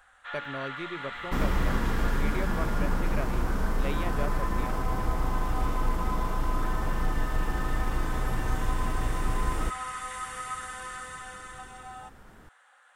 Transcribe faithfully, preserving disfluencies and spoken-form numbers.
Technology ਦੀ ਵਰਤੋਂ ਕਰਦਿਆਂ video conferencing ਰਾਹੀਂ ਲਈਆਂ ਜਾ ਸਕਦੀਆਂ ਹਨ।